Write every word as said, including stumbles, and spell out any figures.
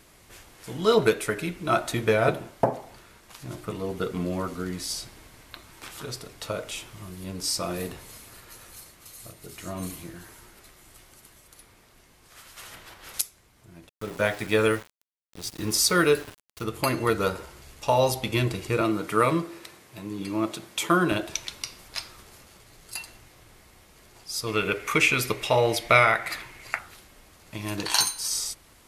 It's a little bit tricky, not too bad. I'm going to put a little bit more grease, just a touch on the inside of the drum here. Right, put it back together, just insert it to the point where the pawls begin to hit on the drum, and then you want to turn it so that it pushes the pawls back, and it should